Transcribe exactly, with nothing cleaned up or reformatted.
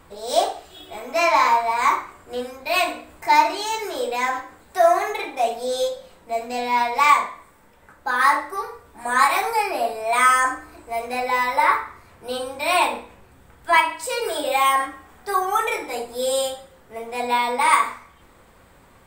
நந்தலாலா நின்றன் கரிய நிறம் தோன்றுதையே. நந்தலாலா பார்க்கும் மரங்கள் எல்லாம் நந்தலாலா நின்றன் பச்சை நிறம் தோன்றுதையே. நந்தலாலா